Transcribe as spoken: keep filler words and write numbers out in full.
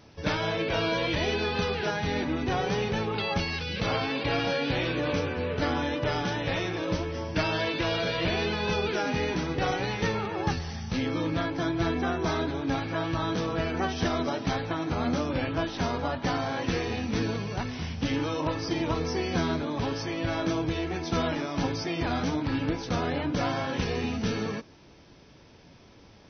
Mitzrayim,